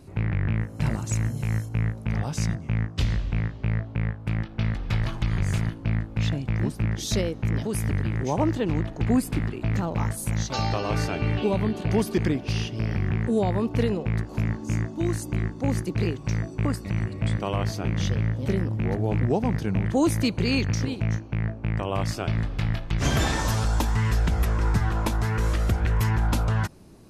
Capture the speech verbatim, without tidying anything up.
Talasanie. Talasanie. Šetnja. Šetnja. Pusti priču. U ovom trenutku pusti priču. Talasanje. Talasanje. U ovom trenutku. Pusti priču. U ovom trenutku. Pusti. Pusti priču. Pusti priču. Talasanje. Šetnja. Trenutku. U ovom, u ovom trenutku. Pusti priču. Talasanje.